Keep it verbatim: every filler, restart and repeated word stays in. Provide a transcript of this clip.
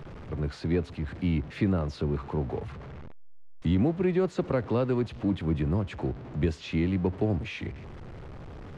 светских и финансовых кругов. Ему придется прокладывать путь в одиночку, без чьей-либо помощи.